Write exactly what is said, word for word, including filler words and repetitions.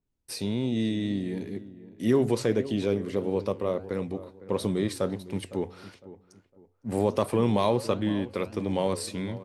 Sim, e eu vou sair daqui já, já vou voltar pra Pernambuco próximo mês, sabe? Então, tipo, vou voltar falando mal, sabe? Tratando mal assim.